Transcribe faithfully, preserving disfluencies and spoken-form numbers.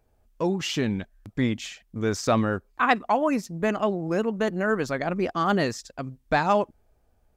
Ocean Beach this summer. I've always been a little bit nervous, I gotta be honest, about